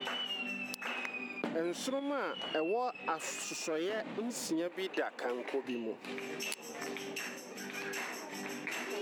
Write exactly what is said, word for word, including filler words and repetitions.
Ensoroma ewo asosoye nsia bi da kanko bi mu.